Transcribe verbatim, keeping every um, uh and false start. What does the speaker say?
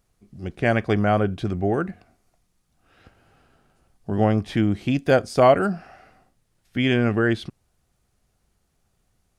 mechanically mounted to the board. We're going to heat that solder, feed it in a very small